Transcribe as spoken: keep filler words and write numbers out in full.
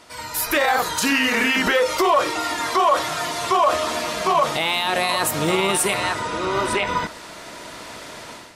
Steph G Ribe, Koi, Koi, Koi, Koi. R S Music.